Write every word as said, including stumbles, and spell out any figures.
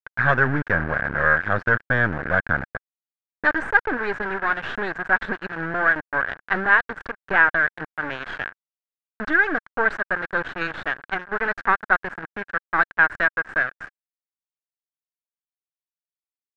how their weekend went, or how's their family, that kind of thing. Now, the second reason you want to schmooze is actually even more important, and that is to gather information. During the course of the negotiation, and we're going to talk about this in future podcast episodes,